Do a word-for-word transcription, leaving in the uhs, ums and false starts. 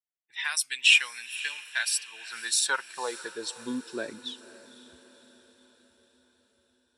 It has been shown in film festivals and is circulated as bootlegs.